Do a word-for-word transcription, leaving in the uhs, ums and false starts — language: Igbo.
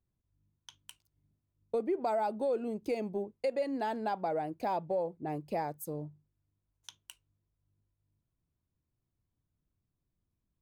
Obi gbara goolu nke mbụ ebe Nnanna gbara nke abụọ na nke atọ.